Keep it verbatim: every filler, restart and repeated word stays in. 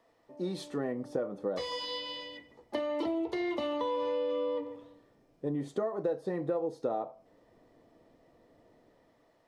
E string, seventh fret. Then you start with that same double stop,